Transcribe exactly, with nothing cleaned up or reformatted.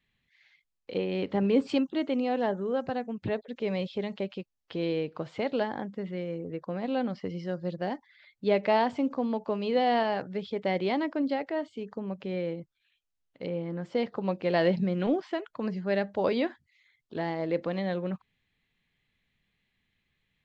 Eh, también siempre he tenido la duda para comprar porque me dijeron que hay que, que cocerla antes de, de comerla, no sé si eso es verdad. Y acá hacen como comida vegetariana con yaca, así como que, eh, no sé, es como que la desmenuzan como si fuera pollo, la, le ponen algunos